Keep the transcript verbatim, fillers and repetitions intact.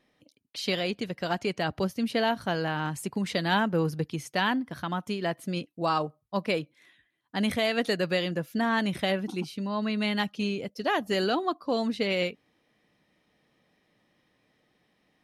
כשראיתי וקראתי את הפוסטים שלך על הסיכום שנה באוזבקיסטן, ככה אמרתי לעצמי, וואו, אוקיי, אני חייבת לדבר עם דפנה, אני חייבת לשמוע ממנה, כי את יודעת, זה לא מקום ש...